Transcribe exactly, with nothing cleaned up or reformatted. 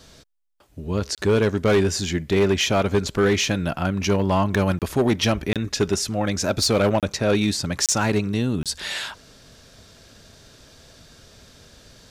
What's good, everybody? This is your daily shot of inspiration. I'm Joe Longo, and before we jump into this morning's episode, I want to tell you some exciting news.